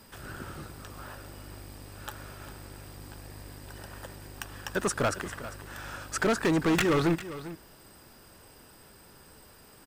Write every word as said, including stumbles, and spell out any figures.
Это с краской. С краской они, по идее, должны...